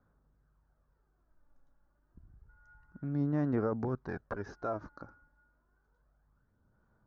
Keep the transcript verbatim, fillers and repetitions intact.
у меня не работает приставка